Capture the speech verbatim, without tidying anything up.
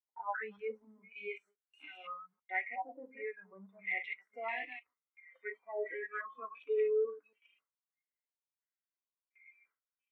I'll be using this um, deck of the View, the Winter Magic deck, which has a bunch of two